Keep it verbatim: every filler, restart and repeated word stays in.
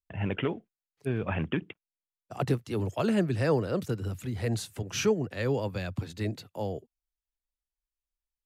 han er klog, øh, og han er dygtig. Og det, det er jo en rolle, han vil have under omstændigheder, fordi hans funktion er jo at være præsident, og